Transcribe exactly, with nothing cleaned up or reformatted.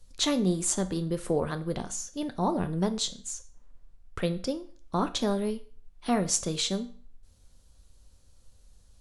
Chinese have been beforehand with us in all our inventions. Printing, artillery, aerostation.